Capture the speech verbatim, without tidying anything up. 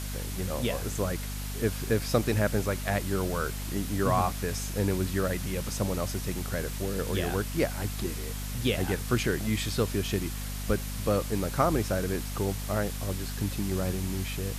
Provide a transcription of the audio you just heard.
You know, yeah. It's like if if something happens like at your work, your mm-hmm. office, and it was your idea, but someone else is taking credit for it, or yeah. your work. Yeah, I get it. Yeah, I get it for sure. You should still feel shitty, but but in the comedy side of it, it's cool. All right, I'll just continue writing new shit.